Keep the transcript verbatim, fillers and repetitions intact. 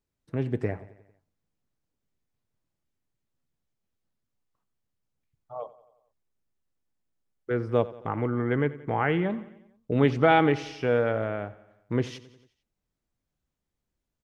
مش بتاعه. اه بالظبط، معمول له ليميت معين. ومش بقى مش آه، مش